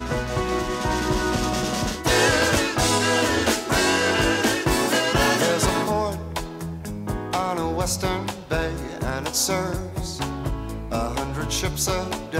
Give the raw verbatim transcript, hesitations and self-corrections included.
There's a port on a western bay, and it serves a hundred ships a day.